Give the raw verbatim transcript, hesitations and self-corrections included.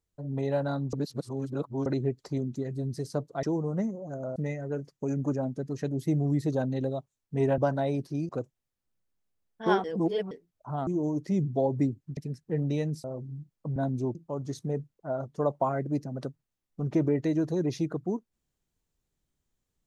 मेरा नाम बिस बसूज बड़ी हिट थी उनकी, जिनसे सब शो उन्होंने अ, ने, अगर कोई उनको जानता है तो शायद उसी मूवी से जानने लगा। मेरा बनाई थी कर, तो हाँ वो मुझे हाँ वो थी बॉबी, इंडियंस नाम जो, और जिसमें अ, थोड़ा पार्ट भी था, मतलब उनके बेटे जो थे ऋषि कपूर,